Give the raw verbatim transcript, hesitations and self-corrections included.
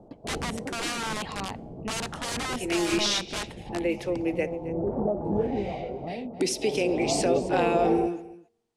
It's glowingly hot. Not a cloud in English, and they told me that we speak English, so um,